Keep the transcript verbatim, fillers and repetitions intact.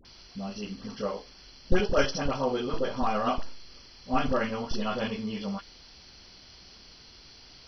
nice even control. Fiddle players tend to hold it a little bit higher up. I'm very naughty and I don't even use all my